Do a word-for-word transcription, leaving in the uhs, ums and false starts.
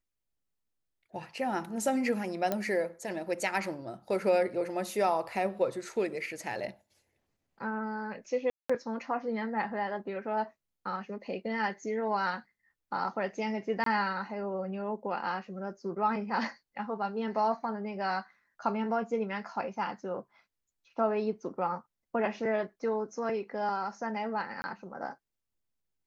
哇，这样啊？那三明治的话，你一般都是在里面会加什么吗？或者说有什么需要开火去处理的食材嘞？嗯，其实是从超市里面买回来的，比如说啊什么培根啊、鸡肉啊啊或者煎个鸡蛋啊，还有牛油果啊什么的，组装一下，然后把面包放在那个烤面包机里面烤一下，就稍微一组装，或者是就做一个酸奶碗啊什么的。